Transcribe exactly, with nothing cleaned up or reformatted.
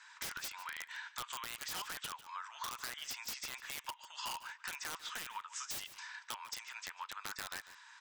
的行为。那作为一个消费者，我们如何在疫情期间可以保护好更加脆弱的自己？那我们今天的节目就跟大家来